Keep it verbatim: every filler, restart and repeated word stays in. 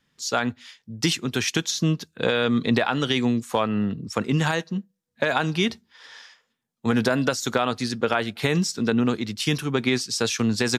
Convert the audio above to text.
sozusagen dich unterstützend ähm, in der Anregung von, von Inhalten äh, angeht. Und wenn du dann das sogar noch diese Bereiche kennst und dann nur noch editieren drüber gehst, ist das schon sehr, sehr